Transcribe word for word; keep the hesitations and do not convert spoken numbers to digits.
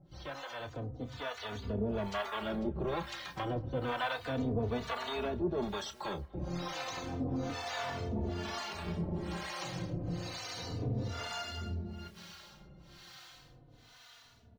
Miaraka amin'ity fiady amin'izany olona manana micro manapitra manaraka ny vaovay tamin'ny radio Don Bosco.